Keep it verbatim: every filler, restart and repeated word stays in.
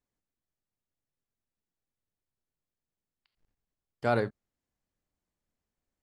Cara,